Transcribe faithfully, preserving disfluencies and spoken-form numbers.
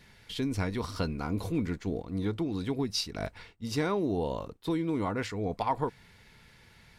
身材就很难控制住，你的肚子就会起来。以前我做运动员的时候，我八块